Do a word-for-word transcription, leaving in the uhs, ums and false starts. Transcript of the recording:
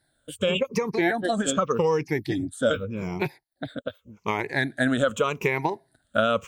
Stay, don't, don't blow his cover. Forward thinking. So, yeah. All right. And, and we have John Campbell, uh,